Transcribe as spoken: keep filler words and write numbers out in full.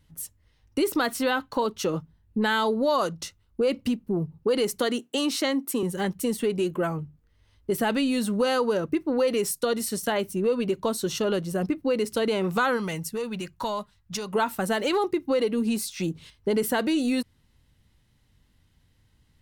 This material culture na word wey people wey dey study ancient things and things wey dey ground. They sabi use well well. People wey dey study society wey we dey call sociologists, and people wey dey study environment wey we dey call geographers, and even people wey dey do history, then they sabi use